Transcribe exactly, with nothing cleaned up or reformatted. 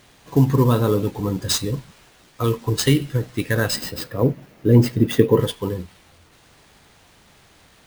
Comprovada la documentació, el Consell practicarà, si s'escau, la inscripció corresponent.